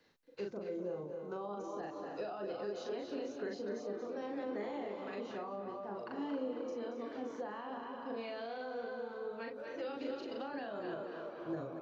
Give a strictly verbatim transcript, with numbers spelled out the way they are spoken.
Eu também não. Nossa, eu, olha, eu tinha aqueles crush no assim, quando eu era, né, mais jovem e tal. Ai, os meus vão casar, coreano, vai ser uma vida tipo dorama. Não.